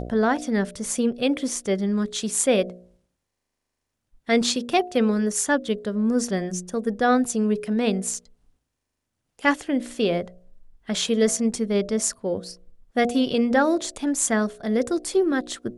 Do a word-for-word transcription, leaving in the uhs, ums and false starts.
polite enough to seem interested in what she said, and she kept him on the subject of muslins till the dancing recommenced. Catherine feared, as she listened to their discourse, that he indulged himself a little too much with